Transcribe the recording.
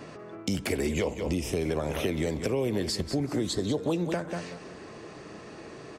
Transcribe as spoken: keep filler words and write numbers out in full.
Y creyó, dice el Evangelio, entró en el sepulcro y se dio cuenta